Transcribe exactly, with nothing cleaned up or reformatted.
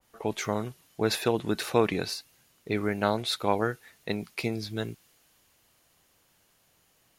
The marble throne was filled with Photius, a renowned scholar and kinsman.